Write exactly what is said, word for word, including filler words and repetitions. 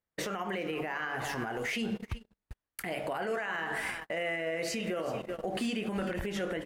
Il suo nome le lega insomma allo sci. Ecco, allora eh, Silvio o Kiri come preferisco che